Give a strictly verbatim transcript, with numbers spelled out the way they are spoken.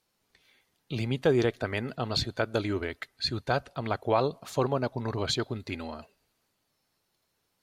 Limita directament amb la ciutat de Lübeck, ciutat amb la qual forma una conurbació contínua.